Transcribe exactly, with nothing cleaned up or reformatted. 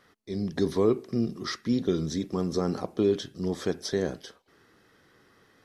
In gewölbten Spiegeln sieht man sein Abbild nur verzerrt.